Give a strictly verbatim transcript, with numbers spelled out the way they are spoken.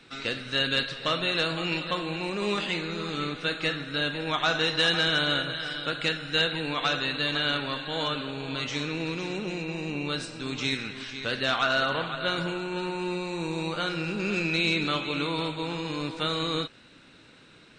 كذبت قبلهم قوم نوح فكذبوا عبدنا فكذبوا عبدنا وقالوا مجنون وازدجر فدعا ربه أني مغلوب فانتصر